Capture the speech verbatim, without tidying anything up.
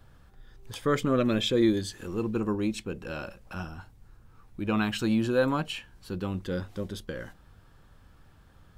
This first note I'm going to show you is a little bit of a reach, but uh, uh, we don't actually use it that much, so don't, uh, don't despair.